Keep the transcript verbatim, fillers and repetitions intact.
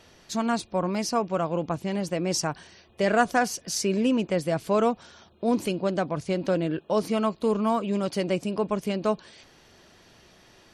personas por mesa o por agrupaciones de mesa, terrazas sin límites de aforo, un cincuenta por ciento en el ocio nocturno y un ochenta y cinco por ciento